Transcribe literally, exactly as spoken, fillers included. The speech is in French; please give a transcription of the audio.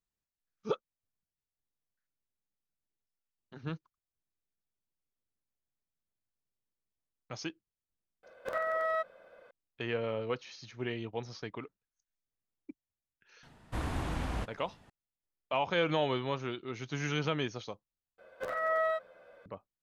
Mhm. Merci. Et euh, ouais, tu- si tu voulais y répondre, ça serait cool. D'accord? Alors après, euh, non, mais moi, je, je te jugerai jamais, sache ça. Pas.